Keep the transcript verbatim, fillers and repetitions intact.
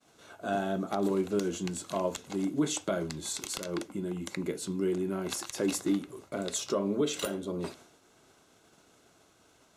um, alloy versions of the wishbones. So you know you can get some really nice, tasty, uh, strong wishbones on you.